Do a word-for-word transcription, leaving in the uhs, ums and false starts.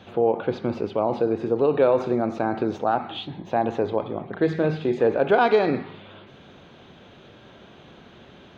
for Christmas as well. So this is a little girl sitting on Santa's lap. Santa says, "What do you want for Christmas?" She says, "A dragon."